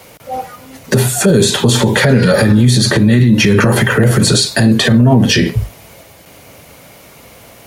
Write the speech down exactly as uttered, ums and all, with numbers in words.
The first was for Canada and uses Canadian geographic references and terminology.